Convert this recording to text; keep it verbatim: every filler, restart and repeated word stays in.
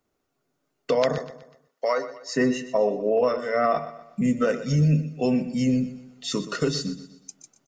Dort beugt sich Aurora über ihn, um ihn zu küssen.